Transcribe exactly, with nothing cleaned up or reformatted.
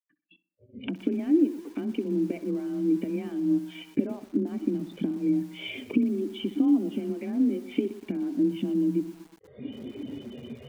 A suoi anni anche con un background italiano, però nati in Australia. Quindi ci sono, c'è una grande fetta, diciamo, di